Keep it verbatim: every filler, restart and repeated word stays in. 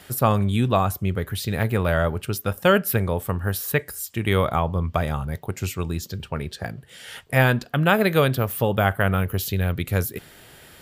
the song You Lost Me by Christina Aguilera, which was the third single from her sixth studio album, Bionic, which was released in twenty ten. And I'm not going to go into a full background on Christina because